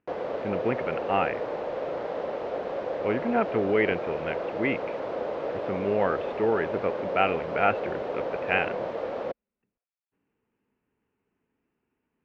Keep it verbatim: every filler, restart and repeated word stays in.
in the blink of an eye. Well, you're going to have to wait until next week for some more stories about the battling bastards of Bataan.